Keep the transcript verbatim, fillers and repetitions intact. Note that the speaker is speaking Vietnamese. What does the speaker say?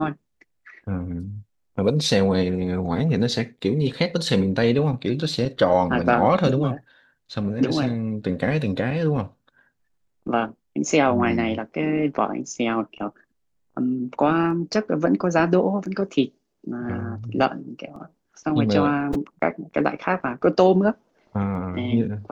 thôi. À, mà bánh xèo ngoài ngoài thì nó sẽ kiểu như khác bánh xèo miền Tây đúng không, kiểu nó sẽ tròn và Hoàn toàn nhỏ thôi đúng đúng rồi, không, xong rồi nó đúng rồi. sang từng cái từng cái đúng không? Vâng, bánh xèo ngoài này Ừ. là cái vỏ bánh xèo kiểu ừm, có chắc là vẫn có giá đỗ, vẫn có thịt à, À, thịt lợn kiểu, xong rồi nhưng cho mà các cái loại khác vào, có tôm nữa. à, Nè, như